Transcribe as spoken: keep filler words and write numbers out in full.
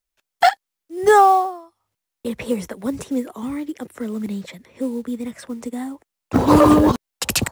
No! It appears that one team is already up for elimination. Who will be the next one to go?